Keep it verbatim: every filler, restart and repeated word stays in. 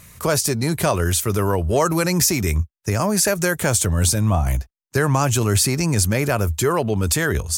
Quest new colors for their award-winning seating, they always have their customers in mind. Their modular seating is made out of durable materials